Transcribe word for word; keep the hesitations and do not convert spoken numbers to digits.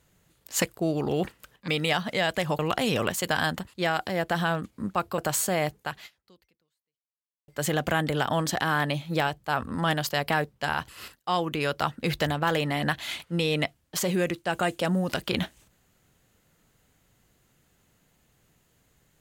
se kuuluu min ja, ja teholla ei ole sitä ääntä. Ja, ja tähän pakko ottaa se, että että sillä brändillä on se ääni ja että mainostaja käyttää audiota yhtenä välineenä, niin se hyödyttää kaikkea muutakin.